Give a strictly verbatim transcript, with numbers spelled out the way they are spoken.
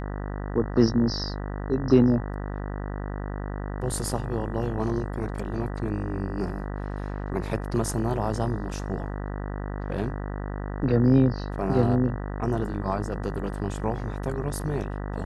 والبيزنس، إيه الدنيا؟ بص يا صاحبي، والله وانا ممكن اكلمك من من حته مثلا، انا لو عايز اعمل مشروع، فاهم؟ جميل. فانا جميل. انا دل- لو عايز ابدا دلوقتي مشروع محتاج راس مال او